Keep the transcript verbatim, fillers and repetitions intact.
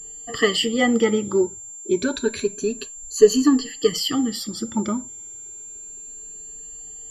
D'après Julian Gallego et d'autres critiques, ces identifications ne sont cependant